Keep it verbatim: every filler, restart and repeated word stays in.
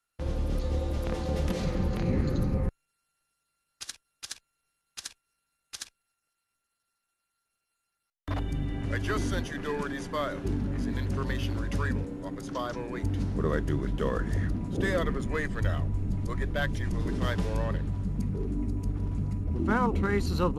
I just sent you Doherty's file. He's in information retrieval, Office five oh eight. What do I do with Doherty? Stay out of his way for now. We'll get back to you when we find more on him. We found traces of